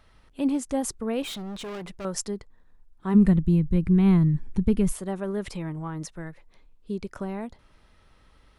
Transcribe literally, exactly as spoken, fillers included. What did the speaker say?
In his desperation, George boasted. "I'm going to be a big man, the biggest that ever lived here in Winesburg," he declared.